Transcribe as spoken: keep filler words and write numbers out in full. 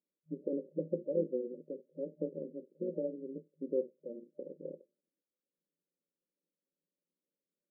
Mit seiner flache Bauweise hat das Grabfeld eine hervorragende Luftwiderstandsfähigkeit.